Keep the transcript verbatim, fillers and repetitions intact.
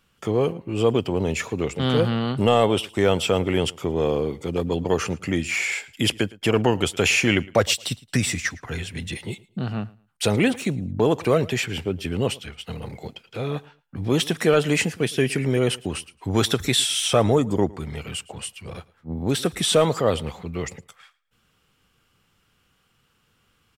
забытого нынче художника. Угу. На выставку Янца Англинского, когда был брошен клич, из Петербурга стащили почти тысячу произведений. Угу. Англинский был актуален в тысяча восемьсот девяностые в основном годы. Да? Выставки различных представителей мира искусств. Выставки самой группы мира искусства. Выставки самых разных художников.